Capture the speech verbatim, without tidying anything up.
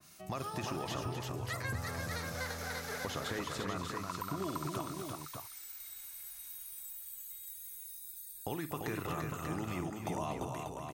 Martti Suosa. Osa seitsemän. Luuta. Olipa kerran lumiukko Aavo.